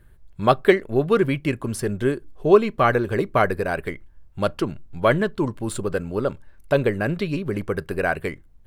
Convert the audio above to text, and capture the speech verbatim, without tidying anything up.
மக்கள் ஒவ்வொரு வீட்டிற்கும் சென்று ஹோலி பாடல்களைப் பாடுகிறார்கள் மற்றும் வண்ணத் தூள் பூசுவதன் மூலம் தங்கள் நன்றியை வெளிப்படுத்துகிறார்கள்.